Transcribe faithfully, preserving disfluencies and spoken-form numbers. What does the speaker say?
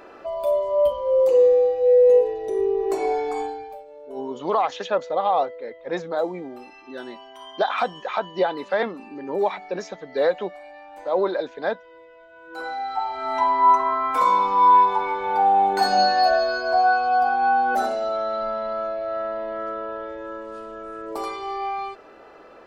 وظهوره على الشاشه بصراحه كاريزما قوي، ويعني لا حد حد يعني فاهم من هو حتى لسه في بداياته في اول الالفينات.